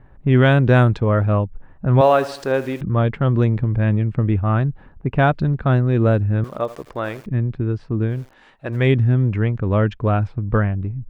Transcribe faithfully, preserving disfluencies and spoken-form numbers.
He ran down to our help, and while I steadied my trembling companion from behind, the captain kindly led him up the plank into the saloon, and made him drink a large glass of brandy.